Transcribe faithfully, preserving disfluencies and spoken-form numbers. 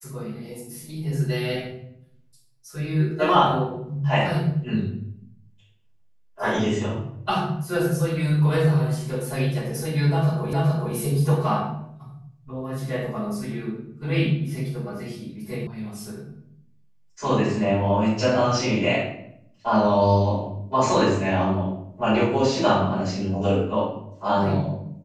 すごいね。いいですね。そういう、で、なんかまこう、あ、はい。はい。うん。あ、いいですよ。あ、すみません。そういう、ごめんなさい。話ちょっと遮っちゃって、そういう、なんかこう、なんかこう、遺跡とか、あローマ時代とかのそういう古い遺跡とか、ぜひ見てみます。そうですね。もうめっちゃ楽しみで。あのーまあそうですね。あの、まあ旅行手段の話に戻ると、あはい。の